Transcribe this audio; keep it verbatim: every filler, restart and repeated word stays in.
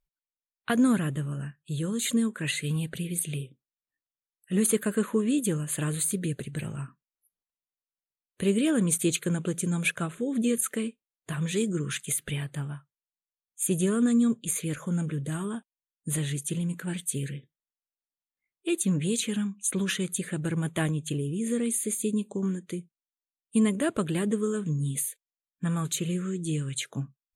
Одно радовало — елочные украшения привезли. Люся, как их увидела, сразу себе прибрала. Пригрела местечко на платяном шкафу в детской, там же игрушки спрятала. Сидела на нем и сверху наблюдала за жителями квартиры. Этим вечером, слушая тихое бормотание телевизора из соседней комнаты, иногда поглядывала вниз на молчаливую девочку,